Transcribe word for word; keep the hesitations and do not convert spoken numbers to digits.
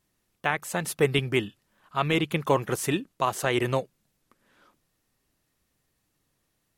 Tax and spending bill American കോൺഗ്രസിൽ പാസായിരുന്നു.